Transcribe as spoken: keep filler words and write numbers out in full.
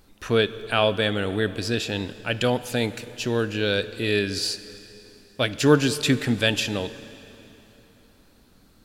put Alabama in a weird position. I don't think Georgia is, like, Georgia's too conventional.